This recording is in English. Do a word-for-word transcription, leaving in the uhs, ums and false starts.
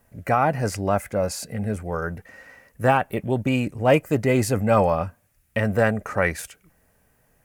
God has left us in his word that it will be like the days of Noah and then Christ.